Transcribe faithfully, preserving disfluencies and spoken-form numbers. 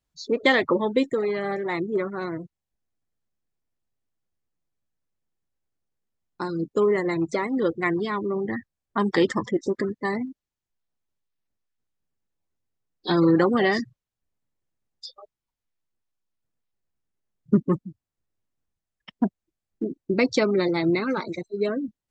Chắc chắc là cũng không biết tôi ờ, làm gì đâu ha. Ờ, tôi là làm trái ngược ngành với ông luôn đó. Ông kỹ thuật thì tôi kinh tế. Ừ, đúng rồi đó. Bác Trump là làm náo loạn cả thế giới.